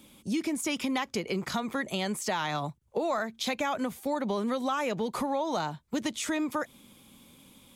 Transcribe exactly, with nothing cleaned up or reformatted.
You can stay connected in comfort and style. Or check out an affordable and reliable Corolla with a trim for